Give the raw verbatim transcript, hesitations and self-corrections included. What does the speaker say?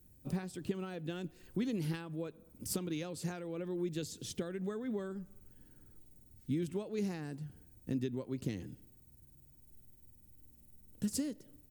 Pastor Kim and I have done, we didn't have what somebody else had or whatever. We just started where we were, used what we had, and did what we can. That's it.